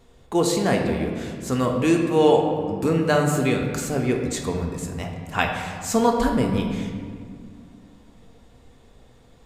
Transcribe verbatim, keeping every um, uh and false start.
こうしないという、そのループを分断するようなくさびを打ち込むんですよね。はい。そのために、